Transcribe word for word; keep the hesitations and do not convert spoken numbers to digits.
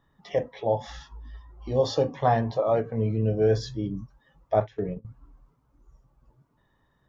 Teplov. He also planned to open a university in Buturin.